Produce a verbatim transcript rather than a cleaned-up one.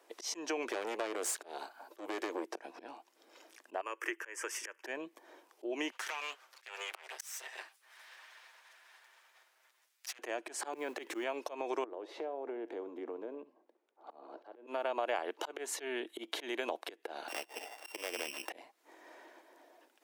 신종 변이 바이러스가 도배되고 있더라고요. 남아프리카에서 시작된 오미크론 변이 바이러스. 대학교 사 학년 때 교양 과목으로 러시아어를 배운 뒤로는 어, 다른 나라 말의 알파벳을 익힐 일은 없겠다라고 생각을 했는데